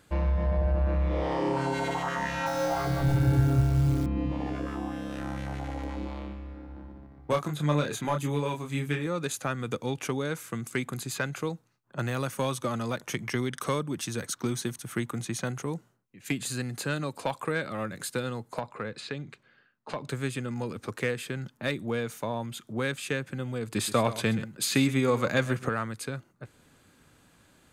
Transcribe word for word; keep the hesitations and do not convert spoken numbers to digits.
Welcome to my latest module overview video, this time with the Ultrawave from Frequency Central. And the L F O's got an electric Druid code which is exclusive to Frequency Central. It features an internal clock rate or an external clock rate sync, clock division and multiplication, eight waveforms, wave shaping and wave distorting, C V over every parameter,